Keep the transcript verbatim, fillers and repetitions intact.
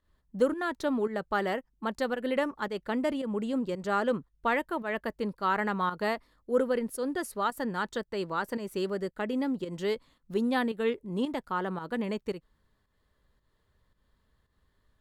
துர்நாற்றம் உள்ள பலர் மற்றவர்களிடம் அதைக் கண்டறிய முடியும் என்றாலும், பழக்கவழக்கத்தின் காரணமாக ஒருவரின் சொந்த சுவாச நாற்றத்தை வாசனை செய்வது கடினம் என்று விஞ்ஞானிகள் நீண்ட காலமாக நினைத்திருக்